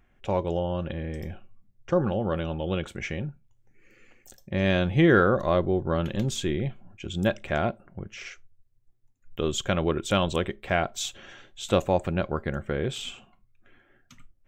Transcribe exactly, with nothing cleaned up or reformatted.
toggle on a terminal running on the Linux machine. And here I will run N C, which is netcat, which does kind of what it sounds like. It cats stuff off a network interface.